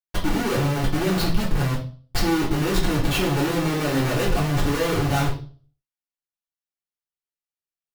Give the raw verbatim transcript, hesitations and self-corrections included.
Digamos aquí, se le es comunicación de la norma de la red a un jugador